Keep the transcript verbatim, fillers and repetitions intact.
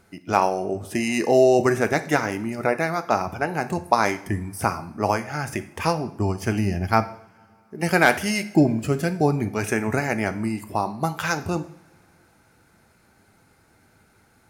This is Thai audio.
เหล่า ซี อี โอ บริษัทยักษ์ใหญ่มีรายได้มากกว่าพนักงานทั่วไปถึงสามร้อยห้าสิบเท่าโดยเฉลี่ยนะครับในขณะที่กลุ่มชนชั้นบน หนึ่งเปอร์เซ็นต์ แรกเนี่ยมีความมั่งคั่งเพิ่ม